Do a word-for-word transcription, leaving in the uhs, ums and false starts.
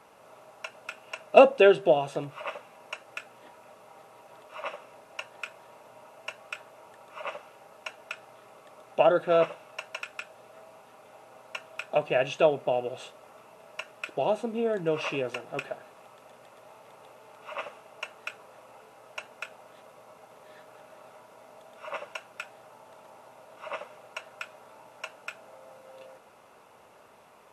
Oh, there's Blossom. Buttercup. Okay, I just dealt with Bubbles. Is Blossom here? No, she isn't. Okay.